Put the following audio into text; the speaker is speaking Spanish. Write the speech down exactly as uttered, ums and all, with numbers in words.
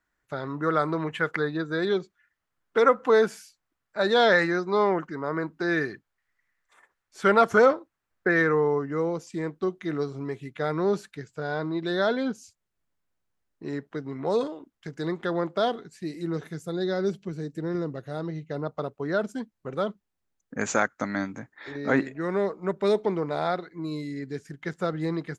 están violando muchas leyes de ellos, pero pues allá ellos, ¿no? Últimamente suena feo, pero yo siento que los mexicanos que están ilegales, y pues ni modo, se tienen que aguantar, sí, y los que están legales, pues ahí tienen la embajada mexicana para apoyarse, ¿verdad? Exactamente. Eh, Oye, yo no, no puedo condonar ni decir que está bien ni que está